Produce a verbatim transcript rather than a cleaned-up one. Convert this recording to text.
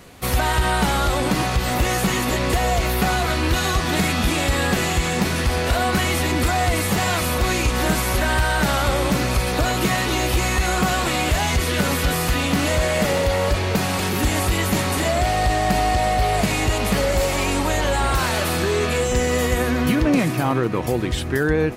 The Holy Spirit